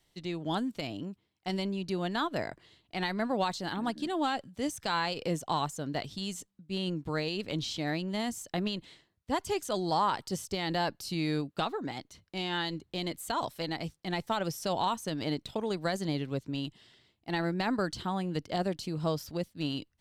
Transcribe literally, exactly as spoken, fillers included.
to do one thing and then you do another. And I remember watching that and I'm like, you know what? This guy is awesome that he's being brave and sharing this. I mean, that takes a lot to stand up to government and in itself. And I, and I thought it was so awesome and it totally resonated with me. And I remember telling the other two hosts with me,